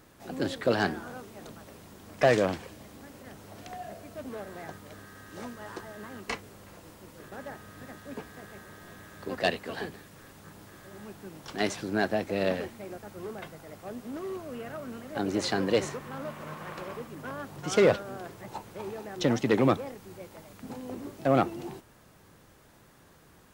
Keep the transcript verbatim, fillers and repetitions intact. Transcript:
आताच कळहान काय ग con caricolano. Hai sfumato che am zis și Andres. Știi serios? Ce, nu știi de glumă? E una.